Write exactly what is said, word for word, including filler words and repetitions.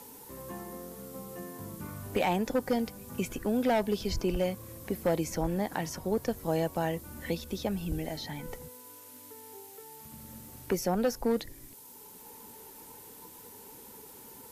Beeindruckend ist die unglaubliche Stille, bevor die Sonne als roter Feuerball richtig am Himmel erscheint. Besonders gut